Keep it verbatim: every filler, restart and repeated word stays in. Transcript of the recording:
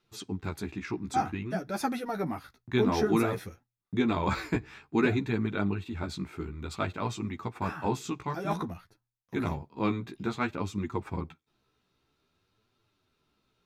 um tatsächlich Schuppen zu ah, kriegen. Ja, das habe ich immer gemacht. Genau. Und schön oder, Seife. Genau. Oder ja. hinterher mit einem richtig heißen Föhn. Das reicht aus, um die Kopfhaut ah, auszutrocknen. Habe ich auch gemacht. Okay. Genau. Und das reicht aus, um die Kopfhaut